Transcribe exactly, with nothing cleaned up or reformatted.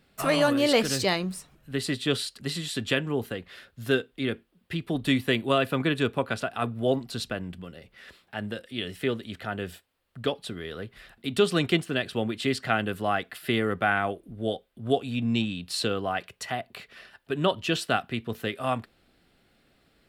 Three oh, on your list, gonna, James. This is just this is just a general thing that, you know, people do think, well, if I'm going to do a podcast, I, I want to spend money, and that, you know, they feel that you've kind of got to really. It does link into the next one, which is kind of like fear about what what you need. So like tech, but not just that. People think, oh, I'm